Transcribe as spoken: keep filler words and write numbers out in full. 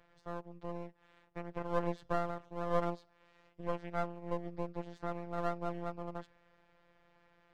estaba a punto de, de meter goles para las jugadoras y al final los intentos están en la banda ayudando con las